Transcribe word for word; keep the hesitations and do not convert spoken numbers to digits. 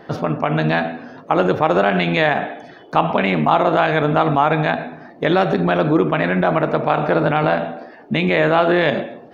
Investment பண்ணுங்கள். அல்லது ஃபர்தராக நீங்கள் கம்பெனி மாறுறதாக இருந்தால் மாறுங்க. எல்லாத்துக்கும் மேலே குரு பன்னிரெண்டாம் இடத்தை பார்க்கறதுனால நீங்கள் ஏதாவது